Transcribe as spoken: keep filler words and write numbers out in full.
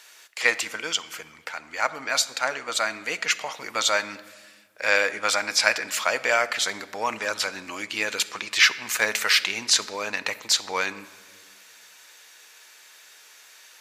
kreative Lösungen finden kann. Wir haben im ersten Teil über seinen Weg gesprochen, über, seinen, äh, über seine Zeit in Freiberg, sein Geborenwerden, seine Neugier, das politische Umfeld verstehen zu wollen, entdecken zu wollen.